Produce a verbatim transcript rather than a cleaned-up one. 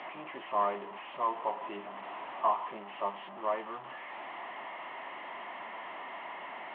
countryside south of the Arkansas River.